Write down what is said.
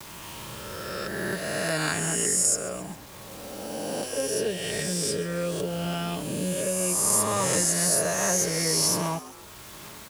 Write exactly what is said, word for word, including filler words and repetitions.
It's a considerable amount for the business that has a very small